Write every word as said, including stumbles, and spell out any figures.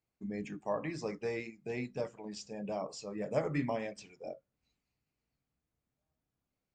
major parties, like they they definitely stand out. So yeah, that would be my answer to that.